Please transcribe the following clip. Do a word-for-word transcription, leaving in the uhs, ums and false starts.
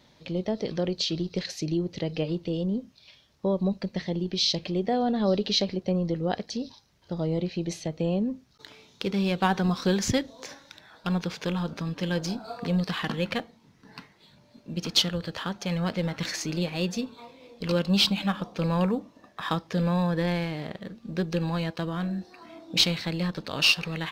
بالشكل ده تقدري تشيليه تغسليه وترجعيه تاني. هو ممكن تخليه بالشكل ده، وانا هوريكي شكل تاني دلوقتي تغيري فيه بالستان كده. هي بعد ما خلصت انا ضفت لها الدنطله دي دي متحركه بتتشال وتتحط، يعني وقت ما تغسليه عادي. الورنيش اللي احنا حطينا له حطيناه ده ضد الميه طبعا، مش هيخليها تتقشر ولا